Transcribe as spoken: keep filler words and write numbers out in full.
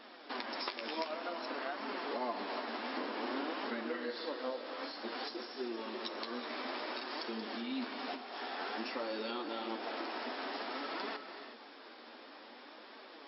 Wow. This will help statistically when you eat and try it out now.